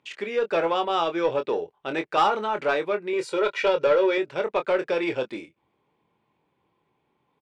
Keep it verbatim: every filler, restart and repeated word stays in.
નિષ્ક્રિય કરવામાં આવ્યો હતો અને કારના ડ્રાઈવરની સુરક્ષા દળોએ ધરપકડ કરી હતી.